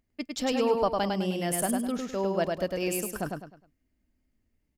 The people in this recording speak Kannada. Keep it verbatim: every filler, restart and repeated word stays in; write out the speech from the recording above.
ಛಯೋಪಪನ್ನೇನ ಸಂತುಷ್ಟೋ ವರ್ತತೆ ಸುಖಂ.